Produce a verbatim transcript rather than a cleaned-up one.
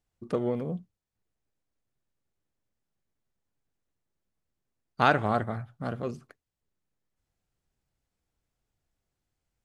طب ونو. عارف عارف عارف عارف قصدك.